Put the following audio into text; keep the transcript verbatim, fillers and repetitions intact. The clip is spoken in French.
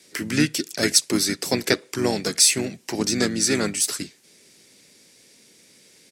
Public a exposé trente-quatre plans d'action pour dynamiser l'industrie.